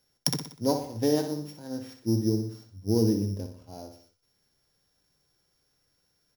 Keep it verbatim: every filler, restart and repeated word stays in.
Noch während seines Studiums wurde ihm der Preis